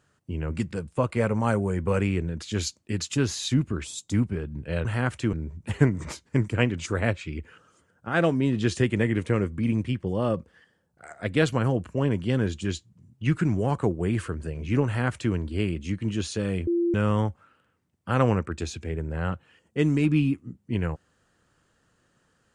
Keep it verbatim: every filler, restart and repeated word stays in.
you know, get the fuck out of my way, buddy. And it's just, it's just super stupid and have to and, and, and kind of trashy. I don't mean to just take a negative tone of beating people up. I guess my whole point again is just, you can walk away from things. You don't have to engage. You can just say, no, I don't want to participate in that. And maybe, you know,